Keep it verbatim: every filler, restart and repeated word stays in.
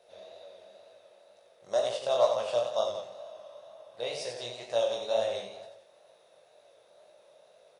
من اشترط شرطا ليس في كتاب الله